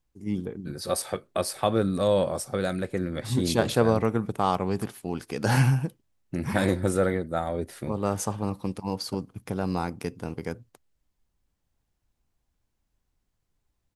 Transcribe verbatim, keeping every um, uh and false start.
ال- ال- اصحاب اصحاب ال اه اصحاب الاملاك المحشين ش- دول، شبه فاهم. الراجل بتاع عربية الفول كده. ايوه، بس الراجل ده عويط فيه. والله يا صاحبي أنا كنت مبسوط بالكلام معاك جدا بجد.